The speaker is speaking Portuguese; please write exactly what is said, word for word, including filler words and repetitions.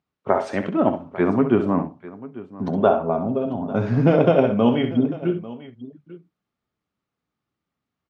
Pra sempre não, pelo amor de Deus, não. Pelo amor de Deus, não. Não dá, lá não dá não. Não me vejo não me vejo